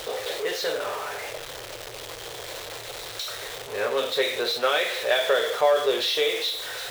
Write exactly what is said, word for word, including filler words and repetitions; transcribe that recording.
It's an eye. Now I'm going to take this knife, after I've carved those shapes,